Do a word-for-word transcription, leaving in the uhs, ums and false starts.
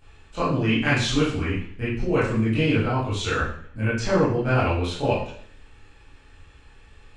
Fumbly and swiftly they poured from the gate of Alcocer, and a terrible battle was fought.